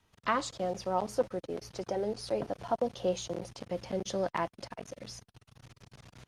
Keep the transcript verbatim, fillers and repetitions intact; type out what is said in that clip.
Ashcans were also produced to demonstrate the publications to potential advertisers.